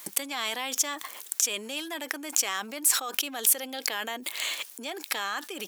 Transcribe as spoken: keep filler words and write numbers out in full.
അടുത്ത ഞായറാഴ്ച ചെന്നൈയിൽ നടക്കുന്ന ചാമ്പ്യൻസ് ഹോക്കി മത്സരങ്ങൾ കാണാൻ ഞാൻ കാത്തിരിക്കും.